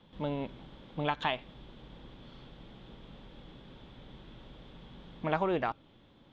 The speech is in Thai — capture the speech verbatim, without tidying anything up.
มึงมึงรักใครมึงรักคนอื่นเหรอ